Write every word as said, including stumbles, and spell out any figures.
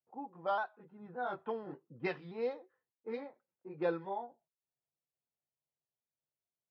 Cook va utiliser un ton guerrier et également